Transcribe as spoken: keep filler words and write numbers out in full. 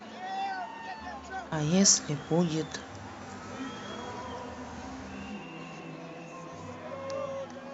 А если будет?